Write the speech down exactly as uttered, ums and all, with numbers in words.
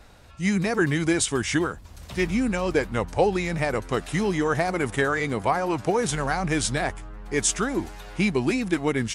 You never knew this for sure. Did you know that Napoleon had a peculiar habit of carrying a vial of poison around his neck? It's true. He believed it would ensure